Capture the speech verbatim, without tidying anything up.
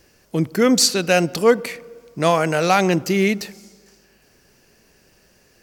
Und kommst du dann zurück nach einer langen Zeit,